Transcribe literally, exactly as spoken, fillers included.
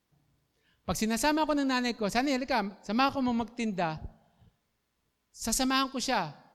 Pag sinasama ko ng nanay ko, Sunny, halika, samahan ko mo magtinda, sasamahan ko siya.